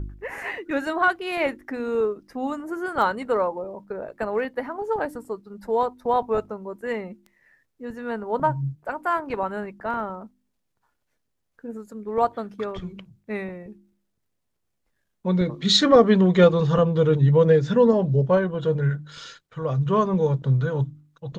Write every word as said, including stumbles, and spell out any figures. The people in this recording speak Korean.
요즘 하기에 그 좋은 수준은 아니더라고요. 그 약간 어릴 때 향수가 있어서 좀 좋아 좋아 보였던 거지. 요즘엔 워낙 음, 짱짱한 게 많으니까 그래서 좀 놀랐던 그쵸. 기억이. 예. 어, 근데 피씨마비 노기 하던 사람들은 이번에 새로 나온 모바일 버전을 별로 안 좋아하는 것 같던데, 어,